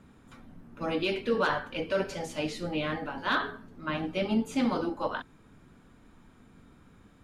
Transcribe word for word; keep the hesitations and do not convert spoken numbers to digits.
Proiektu bat etortzen zaizunean, bada, maitemintze moduko bat.